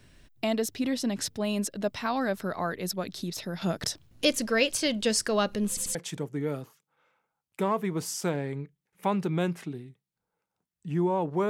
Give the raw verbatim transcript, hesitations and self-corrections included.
And as Peterson explains, the power of her art is what keeps her hooked. It's great to just go up and... Section of the earth. Garvey was saying, fundamentally, you are worth